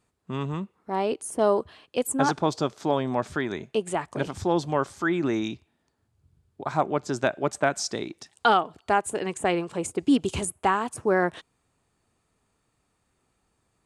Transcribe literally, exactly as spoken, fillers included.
Mm-hmm. Right? So it's not... As opposed to flowing more freely. Exactly. And if it flows more freely, how, what does that, what's that state? Oh, that's an exciting place to be, because that's where